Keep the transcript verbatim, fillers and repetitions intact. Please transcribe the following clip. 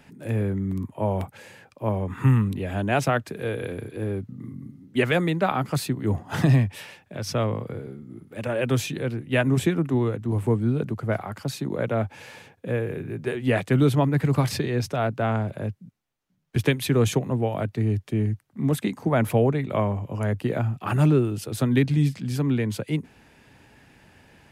Øhm, og og hmm, ja, han er sagt, øh, øh, ja, vær mindre aggressiv jo. altså, øh, er der, er du, er der, ja, nu siger du, du, at du har fået at vide, at du kan være aggressiv. Er der, øh, der, ja, det lyder som om, der kan du godt se, Esther, at der er bestemte situationer, hvor at det, det måske kunne være en fordel at, at reagere anderledes, og sådan lidt lig, ligesom læne sig ind